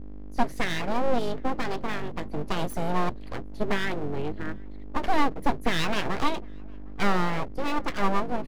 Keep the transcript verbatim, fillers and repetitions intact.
ศึกษาเรื่องนี้เพื่อตอนนี้กำลังตัดสินใจซื้อรถที่บ้านอยู่ไหมคะก็คือศึกษาแหละว่าเอ๊ะเอ่อที่น่าจะเอารถไฟ